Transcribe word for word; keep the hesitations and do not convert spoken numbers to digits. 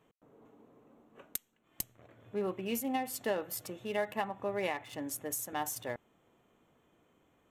We will be using our stoves to heat our chemical reactions this semester.